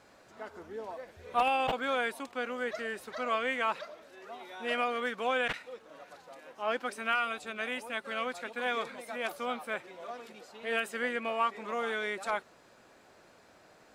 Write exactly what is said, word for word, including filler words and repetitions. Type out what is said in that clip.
Kako je bilo? A, bilo je super, uvjeti su prva liga, nije moglo biti bolje, ali ipak se nadam da će na Risnjaku i na Lučka Trelu sijati sunce i da se vidimo u ovakvom broju ili čak